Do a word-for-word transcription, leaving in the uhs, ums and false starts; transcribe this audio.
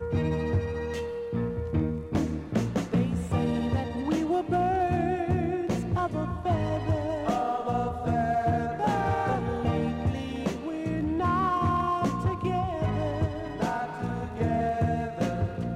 They say that we were birds of a feather, of a feather. But lately we're not together, not together.